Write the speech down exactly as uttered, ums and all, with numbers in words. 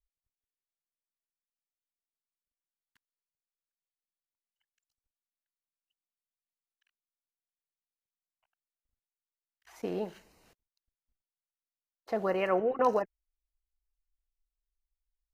Sì, c'è Guerriero uno,